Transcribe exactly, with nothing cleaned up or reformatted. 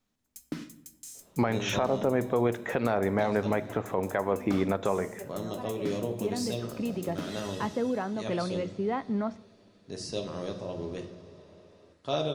Mae'n siarad am ei bywyd cynnar i mewn i'r meicroffon gafodd hi Nadolig. كثيرا de sus críticas, asegurando que la universidad no